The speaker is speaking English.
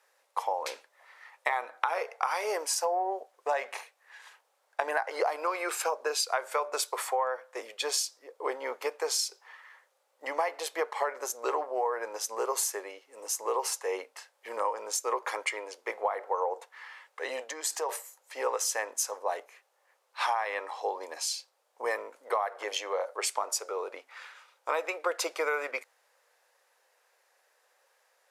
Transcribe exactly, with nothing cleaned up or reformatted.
calling. And I I am so, like, I mean, I, I know you felt this, I've felt this before, that you just, when you get this, you might just be a part of this little ward in this little city, in this little state, you know, in this little country, in this big wide world, but you do still feel a sense of, like, high in holiness when God gives you a responsibility. And I think particularly because